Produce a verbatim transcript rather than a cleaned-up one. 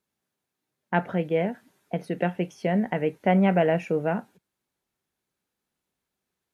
Après-guerre, elle se perfectionne avec Tania Balachova.